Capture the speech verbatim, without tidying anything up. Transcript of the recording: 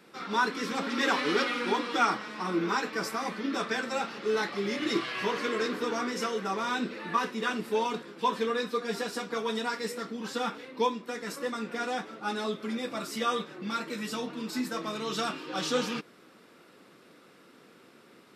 Márquez la primera, compte, el Marc estava a punt de perdre l'equilibri, Jorge Lorenzo va més al davant, va tirant fort, Jorge Lorenzo que ja sap que guanyarà aquesta cursa, compte que estem encara en el primer parcial, Márquez és a u coma sis de Pedrosa, això és un